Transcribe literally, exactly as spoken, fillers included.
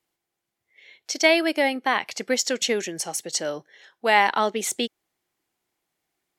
Today we're going back to Bristol Children's Hospital, where I'll be speaking